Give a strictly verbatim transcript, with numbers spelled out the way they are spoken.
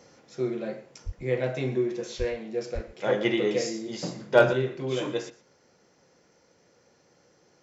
so you like you have nothing to do with the strength, you just like help people carry. You get to like